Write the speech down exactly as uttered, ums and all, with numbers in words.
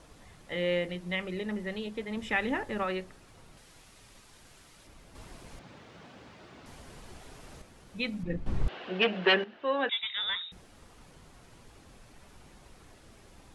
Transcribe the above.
آه نعمل لنا ميزانية كده نمشي عليها، ايه رأيك؟ جدا جدا. هو